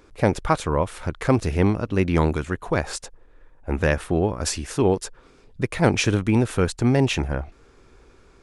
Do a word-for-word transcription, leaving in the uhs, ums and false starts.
Count Pateroff had come to him at Lady Ongar's request, and therefore, as he thought, the Count should have been the first to mention her.